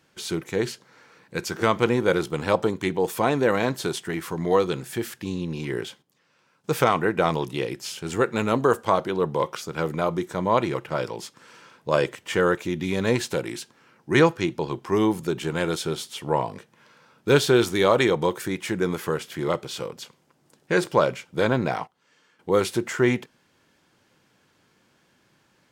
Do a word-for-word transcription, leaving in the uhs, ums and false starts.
Suitcase. It's a company that has been helping people find their ancestry for more than fifteen years. The founder, Donald Yates, has written a number of popular books that have now become audio titles, like Cherokee D N A Studies, Real People Who Proved the Geneticists Wrong. This is the audiobook featured in the first few episodes. His pledge, then and now, was to treat